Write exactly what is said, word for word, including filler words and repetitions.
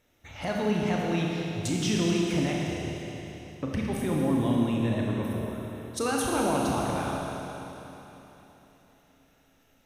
heavily, heavily digitally connected, but people feel more lonely than ever before. So that's what I want to talk about.